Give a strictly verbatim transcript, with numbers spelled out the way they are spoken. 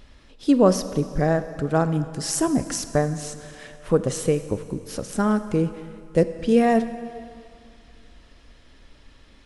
He was prepared to run into some expense for the sake of good society that Pierre